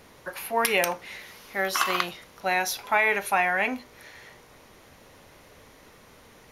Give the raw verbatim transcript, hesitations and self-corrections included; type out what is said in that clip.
for you. Here's the glass prior to firing.